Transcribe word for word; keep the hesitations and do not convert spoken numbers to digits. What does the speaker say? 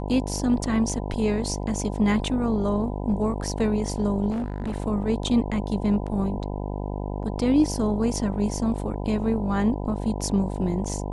It sometimes appears as if natural law works very slowly before reaching a given point, but there is always a reason for every one of its movements.